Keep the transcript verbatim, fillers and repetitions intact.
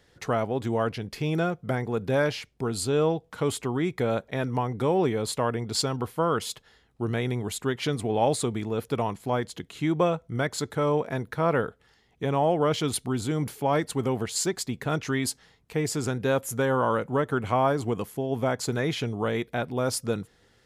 Travel to Argentina, Bangladesh, Brazil, Costa Rica, and Mongolia starting December first. Remaining restrictions will also be lifted on flights to Cuba, Mexico, and Qatar. In all, Russia's resumed flights with over sixty countries. Cases and deaths there are at record highs with a full vaccination rate at less than